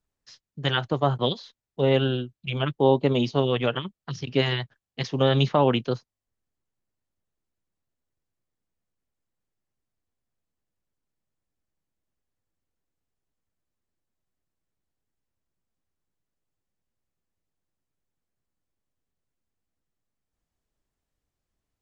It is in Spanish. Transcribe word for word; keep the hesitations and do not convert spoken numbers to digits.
The Last of Us dos fue el primer juego que me hizo llorar, así que es uno de mis favoritos.